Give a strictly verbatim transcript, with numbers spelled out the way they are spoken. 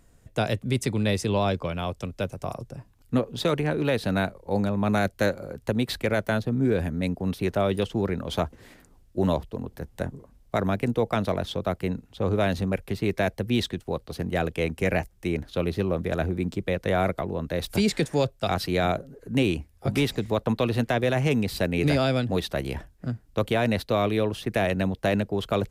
Että, että vitsi kun ne ei silloin aikoina ottanut tätä talteen. No se on ihan yleisenä ongelmana, että, että miksi kerätään se myöhemmin, kun siitä on jo suurin osa unohtunut. Että varmaankin tuo kansalaissotakin, se on hyvä esimerkki siitä, että viisikymmentä vuotta sen jälkeen kerättiin. Se oli silloin vielä hyvin kipeätä ja arkaluonteista viisikymmentä vuotta? Asiaa. Niin, okay. viisikymmentä vuotta, mutta oli sentään vielä hengissä niitä niin, muistajia. Mm. Toki aineistoa oli ollut sitä ennen, mutta ennen kuin uskallettiin